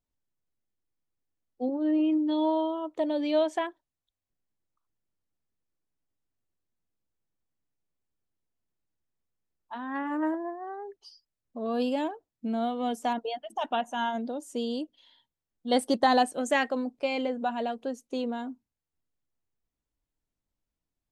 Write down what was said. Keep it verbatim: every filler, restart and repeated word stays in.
Uy, no, tan odiosa. Ah, oiga, no, pues también está pasando, sí. Les quita las, o sea, como que les baja la autoestima.